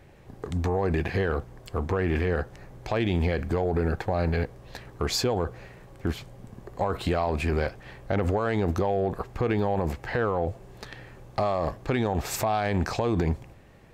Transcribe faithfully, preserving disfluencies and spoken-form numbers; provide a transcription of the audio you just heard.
broided hair or braided hair. Plating had gold intertwined in it, or silver. There's archaeology of that. And of wearing of gold or putting on of apparel, uh, putting on fine clothing.